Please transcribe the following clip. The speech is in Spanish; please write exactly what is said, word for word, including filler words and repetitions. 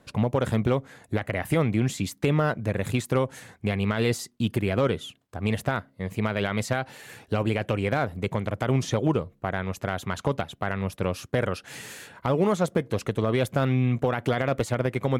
como por ejemplo la creación de un sistema de registro de animales y criadores. También está encima de la mesa la obligatoriedad de contratar un seguro para nuestras mascotas, para nuestros perros. Algunos aspectos que todavía están por aclarar, a pesar de que, como